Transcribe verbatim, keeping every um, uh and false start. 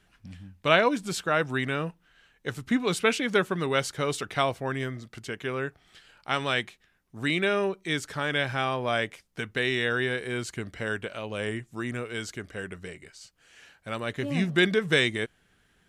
Mm-hmm. But I always describe Reno, if the people, especially if they're from the West Coast or Californians in particular, I'm like, Reno is kind of how like the Bay Area is compared to L A. Reno is compared to Vegas. And I'm like, if yeah. you've been to Vegas,